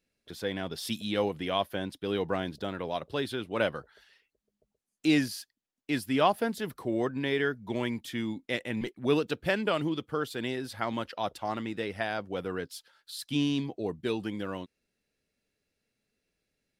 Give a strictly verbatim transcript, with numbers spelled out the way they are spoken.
to say now, the C E O of the offense. Billy O'Brien's done it a lot of places, whatever. Is is the offensive coordinator going to, and, and will it depend on who the person is, how much autonomy they have, whether it's scheme or building their own?